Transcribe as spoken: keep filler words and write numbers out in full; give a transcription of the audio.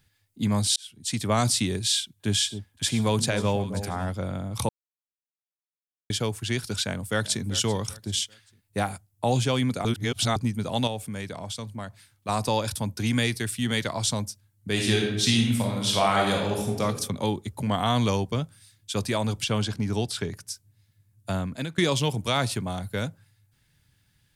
iemands situatie is. Dus misschien woont zij wel met haar uh, zo voorzichtig zijn of werkt ze in de zorg. Dus ja, als je al iemand uitgeeft, staat niet met anderhalve meter afstand, maar laat al echt van drie meter, vier meter afstand een beetje zien van een zwaaien, oogcontact, van oh, ik kom maar aanlopen, zodat die andere persoon zich niet rotschrikt. Um, en dan kun je alsnog een praatje maken.